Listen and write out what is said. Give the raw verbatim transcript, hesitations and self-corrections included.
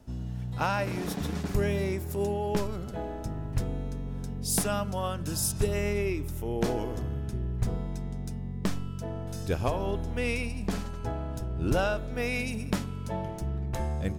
I used to pray for someone to stay for, to hold me, love me, and